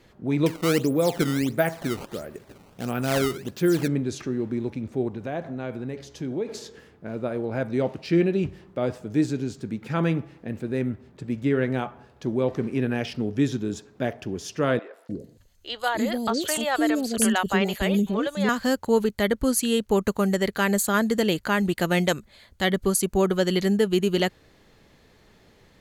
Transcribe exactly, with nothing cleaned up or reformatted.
We look forward to welcoming you back to Australia, and I know the tourism industry will be looking forward to that, and over the next two weeks uh, they will have the opportunity both for visitors to be coming and for them to be gearing up to welcome international visitors back to Australia. இவ்வாறு Australia வரும் சுற்றுலா பயணிகள் முழுமையாக Covid தடுப்பூசியை போட்டுக் கொண்டதற்கான சான்றிதழை காண்பிக்க வேண்டும். தடுப்பூசி போடுவதிலிருந்து விதிவிலக்கு